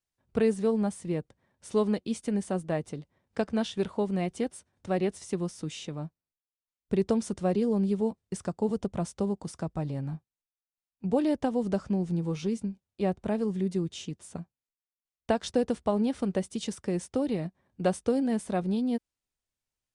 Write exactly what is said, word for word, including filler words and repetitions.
произвел на свет, словно истинный Создатель, как наш Верховный Отец, Творец всего сущего. Притом сотворил он его из какого-то простого куска полена. Более того, вдохнул в него жизнь и отправил в люди учиться. Так что это вполне фантастическая история, достойная сравнения